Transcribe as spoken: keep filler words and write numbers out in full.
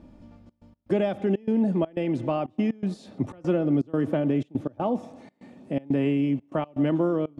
Good afternoon. My name is Bob Hughes. I'm president of the Missouri Foundation for Health and a proud member of